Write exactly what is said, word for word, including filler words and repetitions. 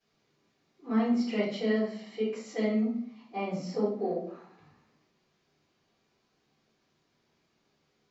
Mind Stretcher Frixion and So Pho